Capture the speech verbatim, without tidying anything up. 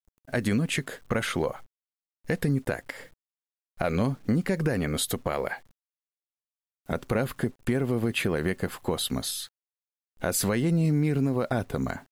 Одиночек прошло. Это не так. Оно никогда не наступало. Отправка первого человека в космос. Освоение мирного атома.